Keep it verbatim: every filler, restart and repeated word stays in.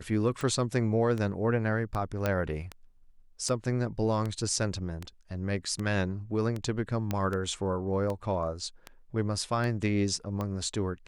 If you look for something more than ordinary popularity, something that belongs to sentiment and makes men willing to become martyrs for a royal cause, we must find these among the Stuart